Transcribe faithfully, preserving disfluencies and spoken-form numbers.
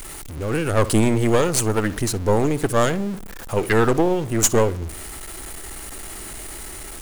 He noted how keen he was with every piece of bone he could find, how irritable he was growing.